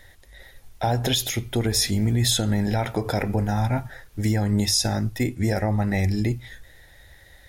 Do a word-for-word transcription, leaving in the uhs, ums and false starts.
Altre strutture simili sono in largo Carbonara, via Ognissanti, via Romanelli,